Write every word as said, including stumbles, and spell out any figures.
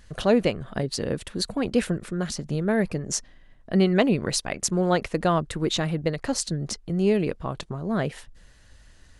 The clothing, I observed, was quite different from that of the Americans, and in many respects more like the garb to which I had been accustomed in the earlier part of my life.